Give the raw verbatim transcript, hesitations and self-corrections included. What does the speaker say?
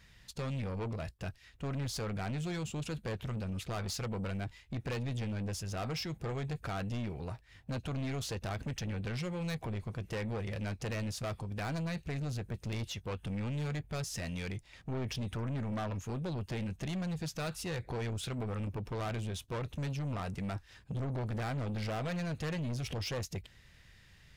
Stoni ovog leta. Turnir se organizuje u susret Petrovdanu slavi Srbobrana i predviđeno je da se završi u prvoj dekadi jula. Na turniru se takmičenje održava u nekoliko kategorija. Na terene svakog dana najpre izlaze petlići, potom juniori pa seniori. Ulični turnir u malom fudbalu tri na tri manifestacija je koja u Srbobranu popularizuje sport među mladima. Drugog dana održavanja na teren je izašlo šest ekipa.